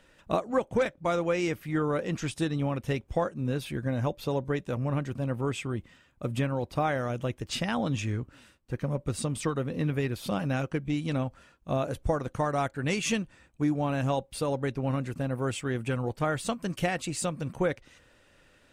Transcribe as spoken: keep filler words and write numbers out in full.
Uh, real quick, by the way, if you're uh, interested and you want to take part in this, you're going to help celebrate the one hundredth anniversary of General Tire. I'd like to challenge you to come up with some sort of an innovative sign. Now, it could be, you know, uh, as part of the Car Doctor Nation, we want to help celebrate the one hundredth anniversary of General Tire. Something catchy, something quick.